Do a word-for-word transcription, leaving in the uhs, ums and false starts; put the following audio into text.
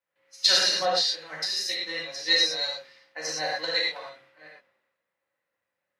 It's just as much an artistic thing as it is a, as an athletic one.